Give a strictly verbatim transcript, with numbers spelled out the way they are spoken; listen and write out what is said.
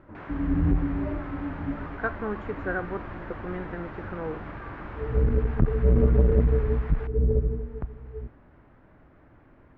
Как научиться работать с документами технолог?